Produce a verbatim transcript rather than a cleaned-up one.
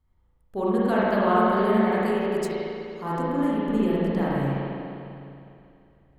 பொண்ணுக்கு அடுத்த வாரம் கல்யாணம் நடக்க இருந்துச்சு, அதுக்குள்ள இப்படி இறந்துட்டாரே.